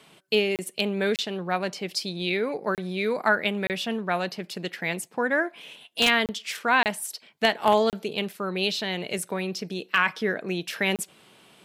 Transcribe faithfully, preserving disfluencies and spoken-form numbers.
is in motion relative to you, or you are in motion relative to the transporter, and trust that all of the information is going to be accurately transported